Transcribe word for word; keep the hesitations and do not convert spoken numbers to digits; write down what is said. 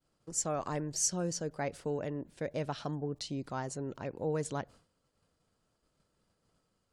So I'm so, so grateful and forever humbled to you guys, and I always like